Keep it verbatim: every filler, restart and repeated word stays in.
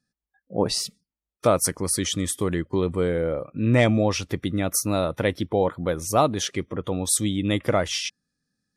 Ось. Та, це класична історія, коли ви не можете піднятися на третій поверх без задишки, при тому свої найкращі